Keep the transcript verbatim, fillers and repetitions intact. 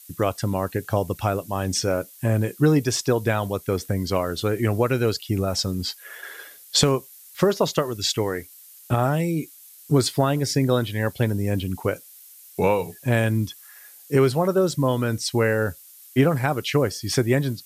brought to market called the Pilot Mindset. And it really distilled down what those things are. So, you know, what are those key lessons? So first, I'll start with the story. I was flying a single engine airplane and the engine quit. Whoa. And it was one of those moments where you don't have a choice. You said the engine's